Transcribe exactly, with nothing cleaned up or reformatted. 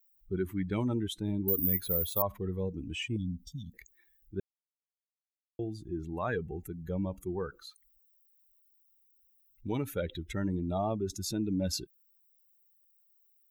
But if we don't understand what makes our software development machine tick, then is liable to gum up the works. One effect of turning a knob is to send a message.